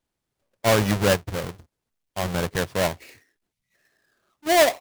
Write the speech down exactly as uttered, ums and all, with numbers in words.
are you red pilled on Medicare for All? Well,